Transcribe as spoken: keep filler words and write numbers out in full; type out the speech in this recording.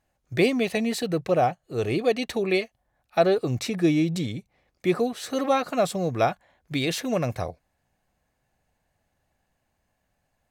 बे मेथाइनि सोदोबफोरा ओरैबादि थौले आरो ओंथि गैयै दि बेखौ सोरबा खोनासङोब्ला बेयो सोमोनांथाव!